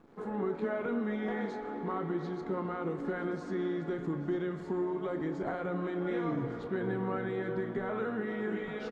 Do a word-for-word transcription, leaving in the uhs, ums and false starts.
From academies, my bitches come out of fantasies. They forbidden fruit like it's Adam and Eve. Spending money at the gallery.